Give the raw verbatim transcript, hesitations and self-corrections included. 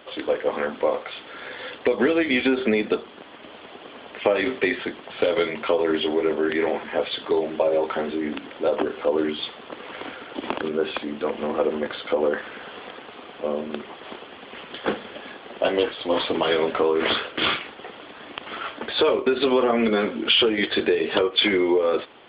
She's like a hundred bucks. But really, you just need the five basic seven colors or whatever. You don't have to go and buy all kinds of elaborate colors unless you don't know how to mix color. Um, I mix most of my own colors. So this is what I'm going to show you today, how to uh,